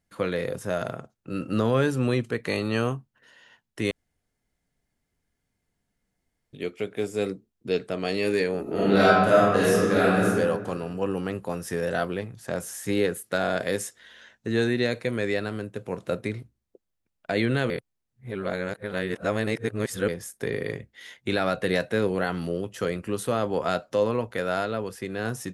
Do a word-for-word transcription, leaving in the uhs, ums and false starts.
Híjole, o sea, n- no es muy pequeño. Yo creo que es del, del tamaño de un, un laptop de esos grandes, pero con un volumen considerable. O sea, sí está, es, yo diría que medianamente portátil. Hay una vez que lo agarré, la estaba en este, y la batería te dura mucho, incluso a, vo- a todo lo que da la bocina, si